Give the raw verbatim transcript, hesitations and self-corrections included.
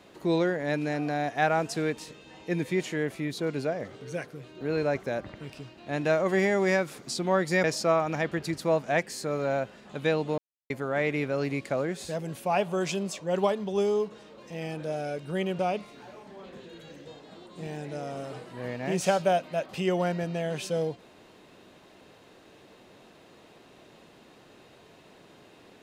cooler and then uh, add on to it in the future if you so desire. Exactly. Really like that. Thank you. And uh, over here we have some more examples I saw on the Hyper two twelve X, so the available a variety of L E D colors. They have in five versions, red, white, and blue, and uh, green and dyed. And uh, very nice. These have that, that P O M in there, so